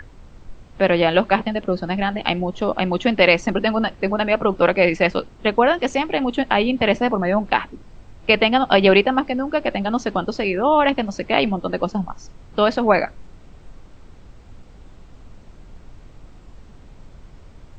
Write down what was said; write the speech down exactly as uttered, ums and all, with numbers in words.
Pero ya en los castings de producciones grandes hay mucho hay mucho interés. Siempre tengo una, tengo una amiga productora que dice eso. Recuerden que siempre hay mucho hay intereses por medio de un casting. Que tengan, y ahorita más que nunca, que tengan no sé cuántos seguidores, que no sé qué, hay un montón de cosas más. Todo eso juega.